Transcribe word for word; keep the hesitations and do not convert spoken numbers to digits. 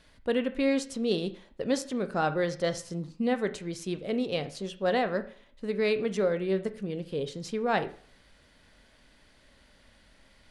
But it appears to me that Mister Micawber is destined never to receive any answers whatever to the great majority of the communications he writes.